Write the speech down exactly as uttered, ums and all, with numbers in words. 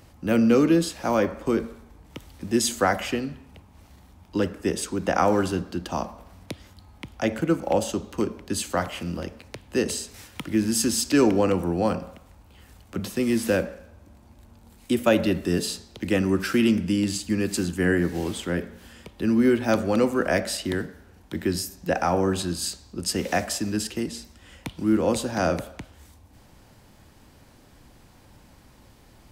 Now notice how I put this fraction like this with the hours at the top. I could have also put this fraction like this because this is still one over one. But the thing is that if I did this, again, we're treating these units as variables, right? Then we would have one over x here because the hours is, let's say, x in this case. We would also have